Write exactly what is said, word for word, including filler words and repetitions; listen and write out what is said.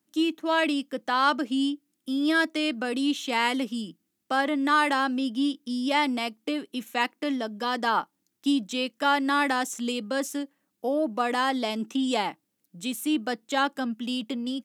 कि थुआढ़ी कताब ही इ'यां ते बड़ी शैल ही पर न्हाड़ा मिगी इ'यै नैगटिव इफैक्ट लग्गा दा कि जेह्का न्हाड़ा सलेबस ओह् बड़ा लैंथी ऐ जिसी बच्चा कम्पलीट निं